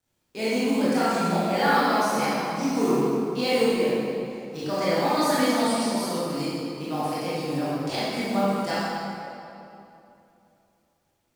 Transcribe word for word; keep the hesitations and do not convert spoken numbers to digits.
Elle découvre tardivement qu'elle a un cancer du côlon et elle est opérée. Et quand elle rentre dans sa maison en Suisse pour se reposer, et ben en fait elle y meurt quelques mois plus tard.